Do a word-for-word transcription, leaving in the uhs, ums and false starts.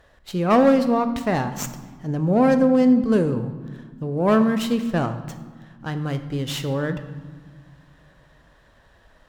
She always walked fast, and the more the wind blew, the warmer she felt, I might be assured.